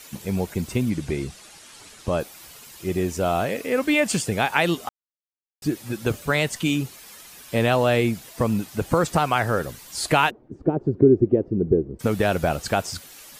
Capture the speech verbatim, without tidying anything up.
and will continue to be. But it is, uh, it'll be interesting. I, I the, the Franzke in L A from the first time I heard him. Scott, Scott's as good as it gets in the business, no doubt about it. Scott's